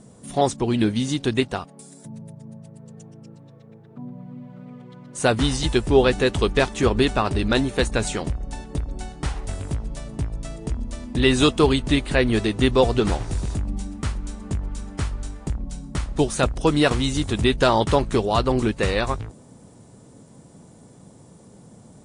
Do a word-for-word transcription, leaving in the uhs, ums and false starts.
France pour une visite d'État. Sa visite pourrait être perturbée par des manifestations. Les autorités craignent des débordements. Pour sa première visite d'État en tant que roi d'Angleterre,